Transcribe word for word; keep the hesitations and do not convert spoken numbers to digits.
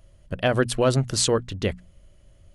But Everts wasn't the sort to dick.